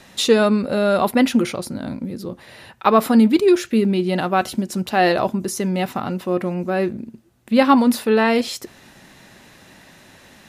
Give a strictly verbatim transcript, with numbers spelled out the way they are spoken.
Schirm äh, auf Menschen geschossen irgendwie so. Aber von den Videospielmedien erwarte ich mir zum Teil auch ein bisschen mehr Verantwortung, weil wir haben uns vielleicht